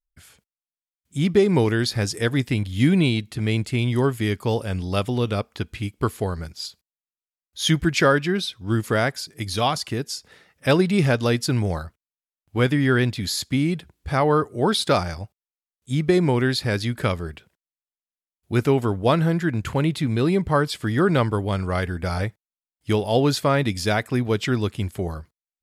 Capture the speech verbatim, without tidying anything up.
eBay Motors has everything you need to maintain your vehicle and level it up to peak performance. Superchargers, roof racks, exhaust kits, L E D headlights, and more. Whether you're into speed, power, or style, eBay Motors has you covered. With over one hundred twenty-two million parts for your number one ride or die, you'll always find exactly what you're looking for.